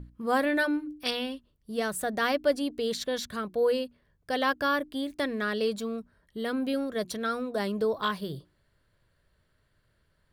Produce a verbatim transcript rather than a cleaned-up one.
वर्णम ऐं या सदाइप जी पेशकश खां पोइ, कलाकारु कीर्तन नाले जूं लंबियूं रचनाऊं ॻाईंदो आहे।